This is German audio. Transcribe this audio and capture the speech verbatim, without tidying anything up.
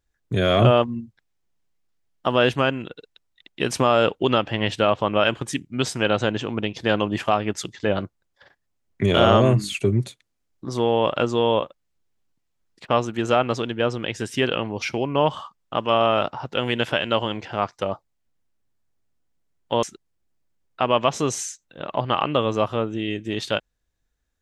Ja. Ähm, aber ich meine, jetzt mal unabhängig davon, weil im Prinzip müssen wir das ja nicht unbedingt klären, um die Frage zu klären. Ja, das Ähm, stimmt. so, also quasi, wir sagen, das Universum existiert irgendwo schon noch, aber hat irgendwie eine Veränderung im Charakter. Und, aber was ist äh, auch eine andere Sache, die, die ich da